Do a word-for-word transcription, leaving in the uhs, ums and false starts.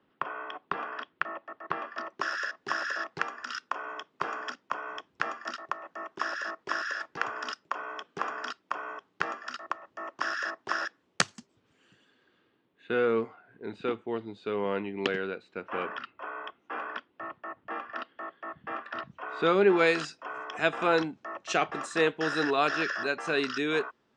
So, and so forth and so on. You can layer that stuff up. So anyways, have fun chopping samples in Logic. That's how you do it.